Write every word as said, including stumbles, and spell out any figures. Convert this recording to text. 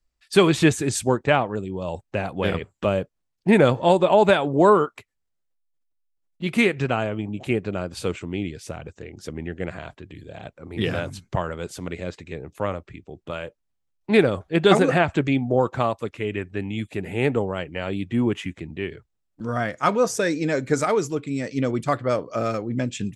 So it's just, it's worked out really well that way. Yeah. But, you know, all the, all that work, you can't deny, I mean, you can't deny the social media side of things. I mean, you're going to have to do that. I mean, yeah. that's part of it. Somebody has to get in front of people, but you know, it doesn't will, have to be more complicated than you can handle right now. You do what you can do. Right. I will say, you know, because I was looking at, you know, we talked about, uh, we mentioned